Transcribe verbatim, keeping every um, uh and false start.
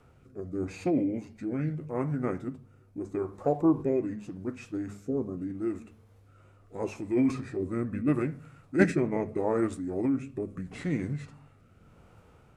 and their souls joined and united with their proper bodies in which they formerly lived. As for those who shall then be living, they shall not die as the others, but be changed,